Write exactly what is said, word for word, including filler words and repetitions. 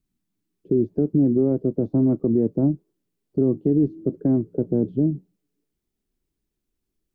Czy istotnie była to ta sama kobieta, którą kiedyś spotkałem w katedrze?